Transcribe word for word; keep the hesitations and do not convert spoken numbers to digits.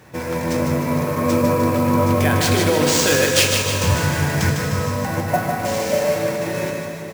Yeah, I'm just going to go and search.